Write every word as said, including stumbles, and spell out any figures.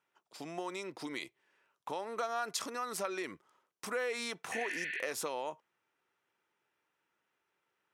굿모닝 구미, 건강한 천연살림 프레이 포잇에서